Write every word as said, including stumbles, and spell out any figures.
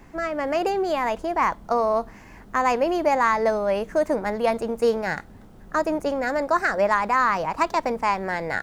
ไม่มันไม่ได้มีอะไรที่แบบเอออะไรไม่มีเวลาเลยคือถึงมันเรียนจริงๆอ่ะเอาจริงๆนะมันก็หาเวลาได้อ่ะถ้าแกเป็นแฟนมันอ่ะ